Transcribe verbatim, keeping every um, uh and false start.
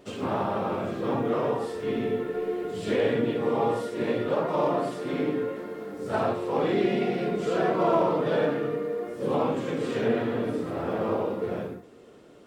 Nasz Dąbrowski, z ziemi włoskiej do Polski, za Twoim przewodem złączył się z narodem.